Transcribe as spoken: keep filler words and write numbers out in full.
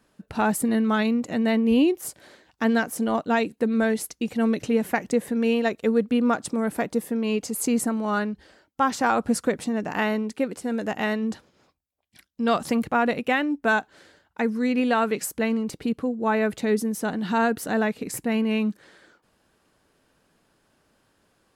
person in mind and their needs. And that's not like the most economically effective for me. Like it would be much more effective for me to see someone, bash out a prescription at the end, give it to them at the end, not think about it again. But I really love explaining to people why I've chosen certain herbs. I like explaining